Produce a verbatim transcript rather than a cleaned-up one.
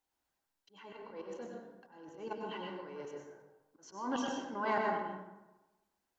في حاجة كويسة، عايزاه يعمل حاجة كويسة، بس هو مش قصة إن هو يعملها.